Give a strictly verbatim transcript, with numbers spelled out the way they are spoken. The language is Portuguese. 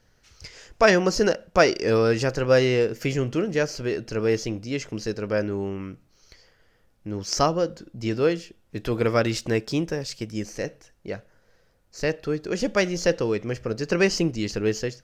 Pá, é uma cena. Pá, eu já trabalhei. Fiz um turno, já trabalhei cinco dias. Comecei a trabalhar no. No sábado, dia dois. Eu estou a gravar isto na quinta, acho que é dia sete. Yeah. sete, oito. Hoje é pá, é dia sete ou oito, mas pronto. Eu trabalhei cinco dias, trabalhei sexta.